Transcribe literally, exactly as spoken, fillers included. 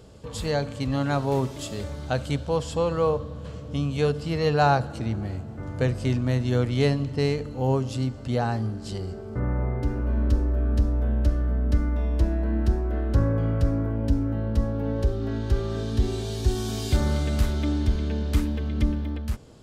C'è a chi non ha voce, a chi può solo inghiottire lacrime, perché il Medio Oriente oggi piange.